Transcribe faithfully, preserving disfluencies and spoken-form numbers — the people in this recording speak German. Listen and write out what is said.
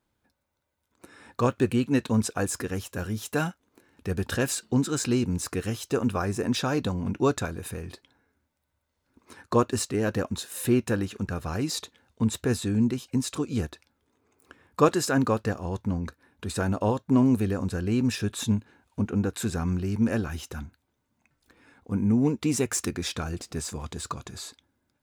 Gott begegnet uns als gerechter Richter, der betreffs unseres Lebens gerechte und weise Entscheidungen und Urteile fällt. Gott ist der, der uns väterlich unterweist, uns persönlich instruiert. Gott ist ein Gott der Ordnung. Durch seine Ordnung will er unser Leben schützen und unser Zusammenleben erleichtern. Und nun die sechste Gestalt des Wortes Gottes.